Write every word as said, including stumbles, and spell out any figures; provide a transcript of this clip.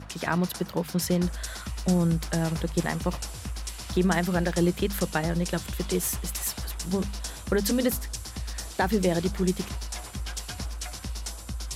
wirklich armutsbetroffen sind. Und äh, da geht einfach, gehen wir einfach an der Realität vorbei. Und ich glaube, für das ist das, oder zumindest dafür wäre die Politik